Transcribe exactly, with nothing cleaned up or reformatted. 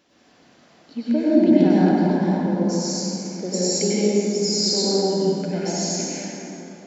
Even without the horse, the scene was so impressive.